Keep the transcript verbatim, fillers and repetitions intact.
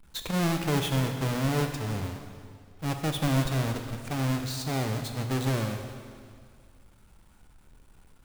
Its communication with the narrator offers maintain the profound silence of his own.